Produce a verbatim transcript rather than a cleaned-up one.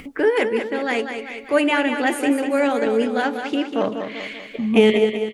good. We feel like going out and blessing the world, and we love people. And